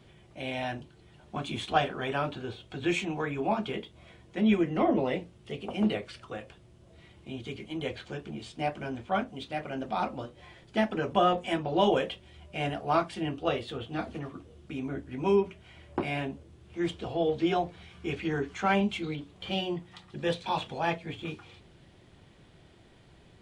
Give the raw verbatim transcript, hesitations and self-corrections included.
And once you slide it right onto the position where you want it, then you would normally take an index clip. And you take an index clip and you snap it on the front and you snap it on the bottom. Well, snap it above and below it, and it locks it in place. So it's not going to be removed. And here's the whole deal. If you're trying to retain the best possible accuracy,